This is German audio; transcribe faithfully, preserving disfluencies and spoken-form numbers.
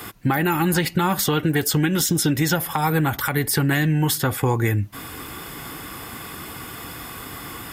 Meiner Ansicht nach sollten wir zumindest in dieser Frage nach traditionellem Muster vorgehen.